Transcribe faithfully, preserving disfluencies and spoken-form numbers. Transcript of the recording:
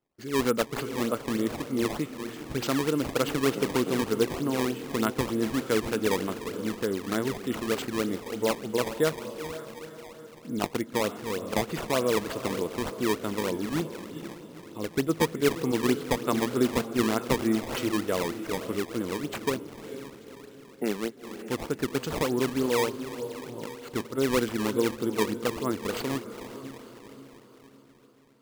Že takto sa len takto miesi, to je samozrejme strašne dôležité kvôli tomu, že väčšinou tie nákazy nevznikajú všade rovnako. Vznikajú v najhustejších zašídlených obla, oblastiach, napríklad v Bratislave, lebo sa tam veľa cestí, je tam veľa ľudí, ale keď do toho príde automobilista, tá mobilita tie nákazy šíri ďalej, čo akože úplne logické. V podstate to, čo sa urobilo v tej prvej verzii modelu, ktorý bol vypracovaný pre Slovensko,